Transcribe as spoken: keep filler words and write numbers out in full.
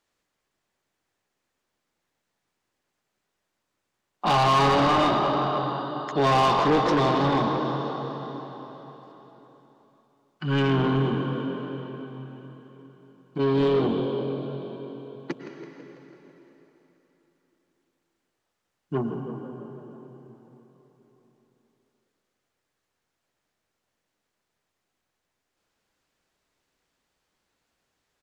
아, 와, 그렇구나. 음, 음, 음,